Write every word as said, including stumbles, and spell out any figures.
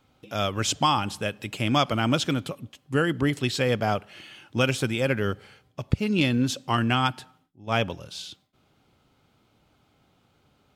uh, response that came up. And I'm just going to very briefly say about letters to the editor, opinions are not libelous.